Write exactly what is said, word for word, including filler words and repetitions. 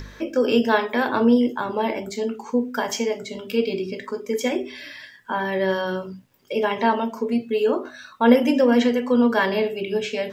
তো এই গানটা আমি আমার একজন খুব কাছের একজনকে ডেডিকেট করতে চাই। আর এই গানটা আমার খুবই প্রিয়। অনেকদিন তোমাদের সাথে কোনো গানের ভিডিও শেয়ার